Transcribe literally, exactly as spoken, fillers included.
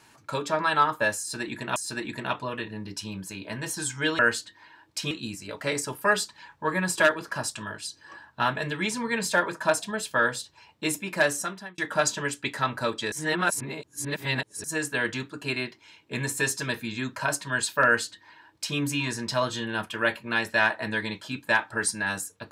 Coach Online Office so that you can so that you can upload it into TeamZ. And this is really first Team easy. Okay, so first we're going to start with customers. Um, and the reason we're going to start with customers first is because sometimes your customers become coaches. They're duplicated in the system. If you do customers first, TeamZ is intelligent enough to recognize that, and they're going to keep that person as a